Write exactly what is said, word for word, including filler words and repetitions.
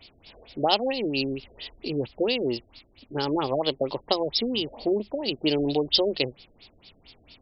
barre y, y después nada más barre por el costado así, junta y tienen un bolsón que